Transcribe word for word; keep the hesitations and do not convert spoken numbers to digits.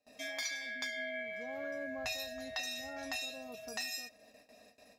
जय माता दी, कल्याण करो सभी का।